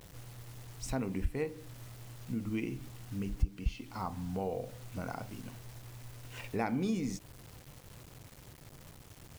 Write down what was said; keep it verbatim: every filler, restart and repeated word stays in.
Ça nous de fait, nous devons mettre péché à mort dans la vie. Non? La mise